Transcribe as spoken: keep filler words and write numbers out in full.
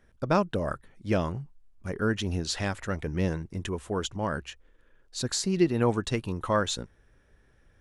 About dark, Young, by urging his half-drunken men into a forced march, succeeded in overtaking Carson.